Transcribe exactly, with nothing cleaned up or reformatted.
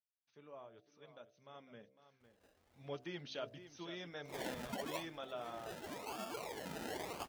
אפילו היוצרים בעצמם מודים שהביצועים הם עולים על ה...